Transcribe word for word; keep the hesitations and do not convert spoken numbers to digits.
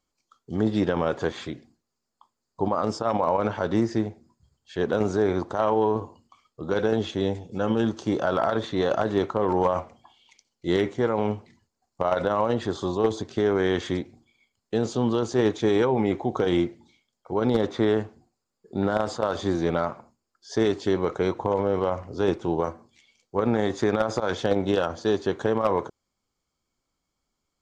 miji da matar shi, kuma an samu a wani hadisi shaidan zai kawo gadon shi na mulki al'arshi ya aje kan ruwa, ya yi kiran fadawan shi su zo su kewaye shi. In sun zo sai ya ce yau mi kuka yi? Wani ya ce na sa shi zina, sai ya ce baka yi komai ba, zai tuba. Wannan ya ce na sa shan giya, sai ya ce kai ma baka